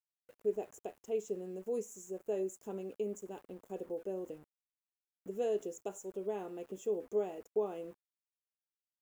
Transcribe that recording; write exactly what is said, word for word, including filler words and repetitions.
with expectation in the voices of those coming into that incredible building. The vergers bustled around, making sure bread, wine,